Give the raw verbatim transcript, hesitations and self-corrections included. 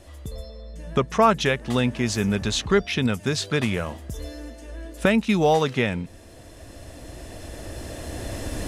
The project link is in the description of this video. Thank you all again.